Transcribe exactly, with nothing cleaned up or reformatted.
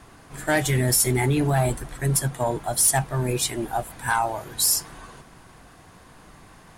Prejudice in any way the principle of separation of powers.